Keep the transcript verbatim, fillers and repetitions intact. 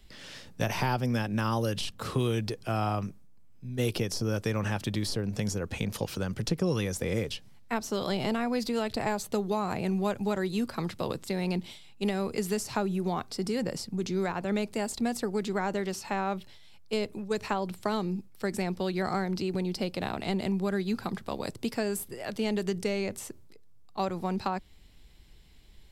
that having that knowledge could um, make it so that they don't have to do certain things that are painful for them, particularly as they age. Absolutely. And I always do like to ask the why and what, what are you comfortable with doing? And, you know, is this how you want to do this? Would you rather make the estimates, or would you rather just have it withheld from, for example, your R M D when you take it out? And, and what are you comfortable with? Because at the end of the day, it's out of one pocket.